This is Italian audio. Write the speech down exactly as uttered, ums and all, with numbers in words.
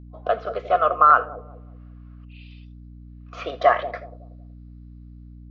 Penso che sia normale. Sì, certo.